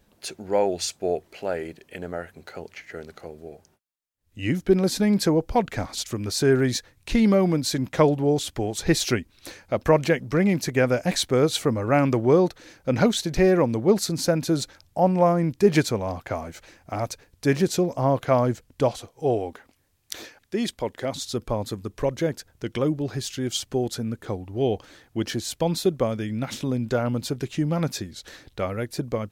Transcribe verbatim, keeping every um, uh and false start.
role sport played in American culture during the Cold War. You've been listening to a podcast from the series Key Moments in Cold War Sports History, a project bringing together experts from around the world and hosted here on the Wilson Centre's online digital archive at digital archive dot org. These podcasts are part of the project The Global History of Sport in the Cold War, which is sponsored by the National Endowment of the Humanities, directed by